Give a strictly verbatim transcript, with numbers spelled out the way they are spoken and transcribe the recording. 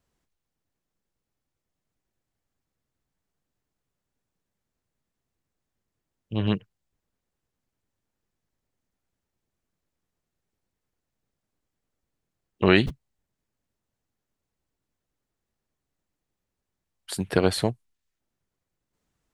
Mhm. Oui, c'est intéressant.